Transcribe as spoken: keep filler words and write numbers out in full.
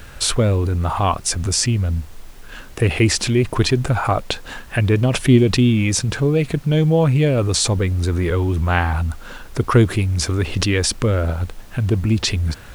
swelled in the hearts of the seamen. They hastily quitted the hut, and did not feel at ease until they could no more hear the sobbings of the old man, the croakings of the hideous bird, and the bleatings